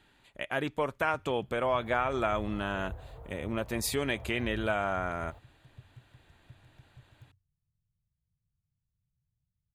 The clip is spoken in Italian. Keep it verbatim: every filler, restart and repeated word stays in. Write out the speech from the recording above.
Eh, ha riportato però a galla una, eh, una tensione che nella